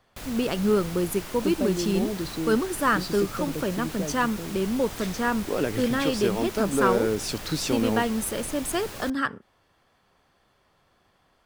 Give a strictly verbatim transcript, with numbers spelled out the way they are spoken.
bị ảnh hưởng bởi dịch Covid mười chín với mức giảm từ không phẩy năm phần trăm đến một phần trăm từ nay đến hết tháng sáu. tê vê Bank sẽ xem xét ân hạn